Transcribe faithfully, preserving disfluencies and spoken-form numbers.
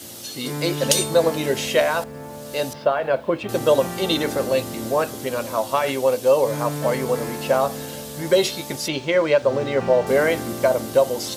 the eight, an eight millimeter shaft inside. Now, of course, you can build them any different length you want, depending on how high you want to go or how far you want to reach out. You basically can see here we have the linear ball bearings. We've got them double